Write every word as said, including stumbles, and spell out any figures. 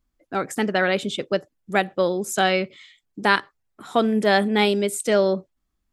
or extended their relationship with Red Bull. So that Honda name is still